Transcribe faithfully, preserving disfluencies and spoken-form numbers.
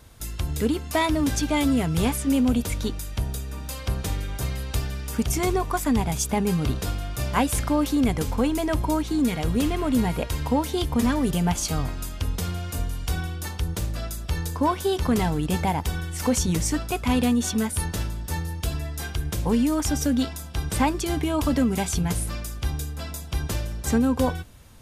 ドリッパーの内側には目安メモリ付き。普通の濃さなら下メモリ、アイスコーヒーなど濃いめのコーヒーなら上メモリまでコーヒー粉を入れましょう。コーヒー粉を入れたら少し揺すって平らにします。お湯を注ぎさんじゅうびょうほど蒸らします。その後